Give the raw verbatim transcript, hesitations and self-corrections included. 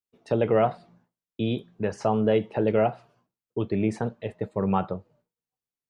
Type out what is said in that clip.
Telegraph y The Sunday Telegraph utilizan este formato.